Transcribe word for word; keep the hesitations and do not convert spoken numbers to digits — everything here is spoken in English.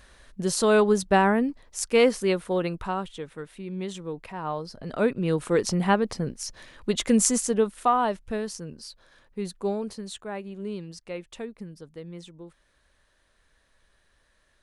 The soil was barren, scarcely affording pasture for a few miserable cows and oatmeal for its inhabitants, which consisted of five persons, whose gaunt and scraggy limbs gave tokens of their miserable